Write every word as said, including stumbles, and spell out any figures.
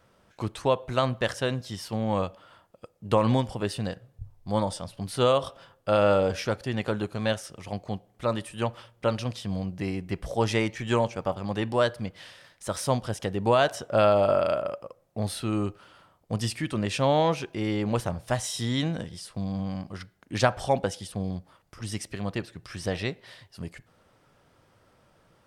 côtoie plein de personnes qui sont euh, dans le monde professionnel. Mon ancien sponsor, euh, je suis acteur d'une école de commerce, je rencontre plein d'étudiants, plein de gens qui montent des, des projets étudiants, tu vois, pas vraiment des boîtes, mais ça ressemble presque à des boîtes. Euh, on, se, on discute, on échange, et moi, ça me fascine. Ils sont, je, j'apprends parce qu'ils sont plus expérimentés, parce que plus âgés. Ils ont vécu